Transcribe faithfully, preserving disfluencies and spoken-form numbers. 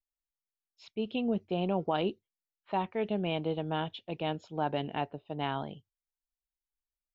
Speaking with Dana White, Thacker demanded a match against Leben at the finale.